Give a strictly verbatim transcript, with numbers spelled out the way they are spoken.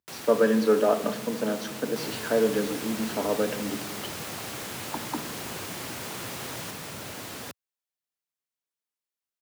Es war bei den Soldaten aufgrund seiner Zuverlässigkeit und der soliden Verarbeitung beliebt.